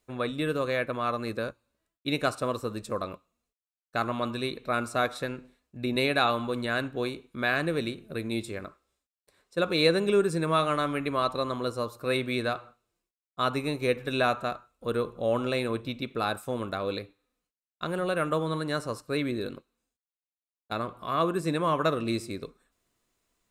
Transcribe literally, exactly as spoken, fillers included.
വലിയൊരു തുകയായിട്ട് മാറുന്ന ഇത് ഇനി കസ്റ്റമർ ശ്രദ്ധിച്ചു തുടങ്ങും. കാരണം മന്ത്ലി ട്രാൻസാക്ഷൻ ഡിനൈഡ് ആകുമ്പോൾ ഞാൻ പോയി മാനുവലി റിന്യൂ ചെയ്യണം. ചിലപ്പോൾ ഏതെങ്കിലും ഒരു സിനിമ കാണാൻ വേണ്ടി മാത്രം നമ്മൾ സബ്സ്ക്രൈബ് ചെയ്ത അധികം കേട്ടിട്ടില്ലാത്ത ഒരു online O T T platform ഉണ്ടാവില്ലേ, അങ്ങനെയുള്ള രണ്ടോ മൂന്നെണ്ണം ഞാൻ സബ്സ്ക്രൈബ് ചെയ്തിരുന്നു. കാരണം ആ ഒരു സിനിമ അവിടെ റിലീസ് ചെയ്തു.